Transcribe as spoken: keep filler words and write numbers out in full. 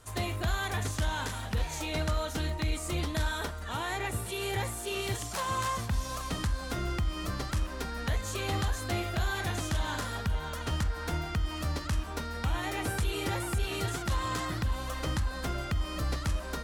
Ты хороша, до чего же ты сильна? Ай, расти, Россиюшка. До чего ж ты хороша? Ай, расти, Россиюшка.